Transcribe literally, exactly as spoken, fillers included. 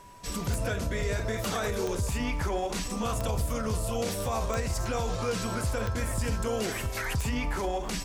Du bist ein B R B-Freilos, Tico, du machst auch Philosoph, aber ich glaube, du bist ein bisschen doof, Tico.